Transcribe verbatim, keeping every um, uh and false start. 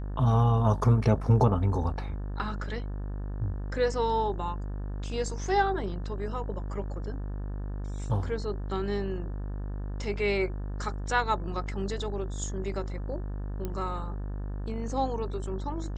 아, 그럼 내가 본 건 아닌 것 같아. 아, 그래? 음. 그래서 막 뒤에서 후회하는 인터뷰하고 막 그렇거든? 어, 그래서 나는 되게 각자가 뭔가 경제적으로도 준비가 되고 뭔가 인성으로도 좀 성숙